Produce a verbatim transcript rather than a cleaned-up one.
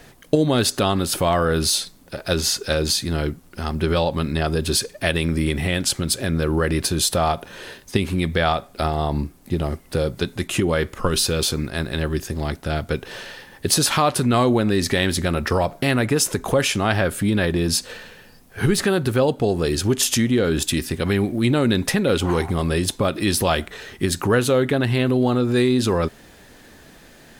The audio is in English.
almost done as far as as as you know um, development. Now they're just adding the enhancements, and they're ready to start thinking about um, you know the, the the Q A process and, and and everything like that. But it's just hard to know when these games are going to drop. And I guess the question I have for you, Nate, is who's going to develop all these? Which studios do you think? I mean, we know Nintendo's working on these, but is like is Grezzo going to handle one of these, or are